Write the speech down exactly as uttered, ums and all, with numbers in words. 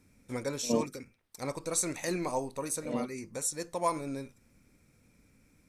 في مجال الشغل اه. كان انا كنت راسم حلم او طريق سلم عليه، بس لقيت طبعا ان